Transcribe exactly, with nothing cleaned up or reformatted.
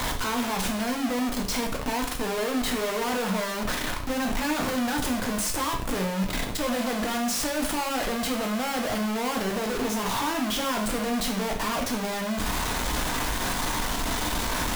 I have known them to take off the road to a waterhole when apparently nothing could stop them, till they had gone so far into the mud and water that it was a hard job for them to get out to them.